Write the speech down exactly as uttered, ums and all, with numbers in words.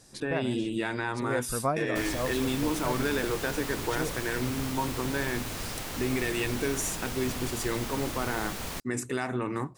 y ya nada más eh, el mismo sabor del elote hace que puedas tener un montón de, de ingredientes a tu disposición como para mezclarlo, ¿no?